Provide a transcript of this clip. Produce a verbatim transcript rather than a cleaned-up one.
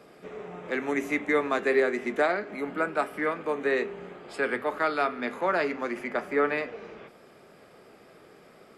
el municipio en materia digital y un plan de acción donde se recojan las mejoras y modificaciones